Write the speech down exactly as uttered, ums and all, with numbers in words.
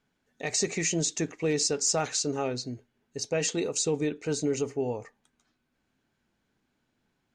Executions took place at Sachsenhausen, especially of Soviet prisoners of war.